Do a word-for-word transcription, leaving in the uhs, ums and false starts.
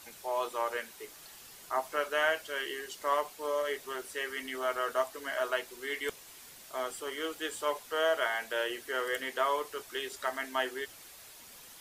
pause or anything. After that uh, you stop, uh, it will save in your uh, document uh, like video. Uh, so use this software, and uh, if you have any doubt, please comment my video.